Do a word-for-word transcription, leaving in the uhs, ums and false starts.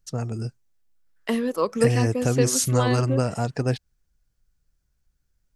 vardı. Evet, okuldaki Ee, tabii arkadaşlarımız vardı. sınavlarında arkadaş